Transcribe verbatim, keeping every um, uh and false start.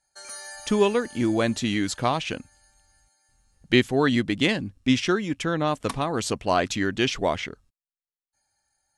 To alert you when to use caution. Before you begin, be sure you turn off the power supply to your dishwasher.